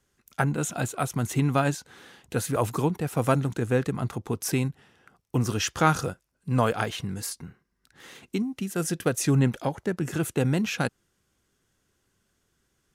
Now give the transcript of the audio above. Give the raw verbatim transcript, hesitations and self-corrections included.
Anders als Assmanns Hinweis, dass wir aufgrund der Verwandlung der Welt im Anthropozän unsere Sprache neu eichen müssten. In dieser Situation nimmt auch der Begriff der Menschheit